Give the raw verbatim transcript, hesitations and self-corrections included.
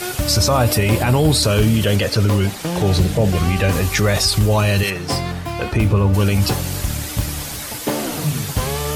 society, and also you don't get to the root cause of the problem. You don't address why it is that people are willing to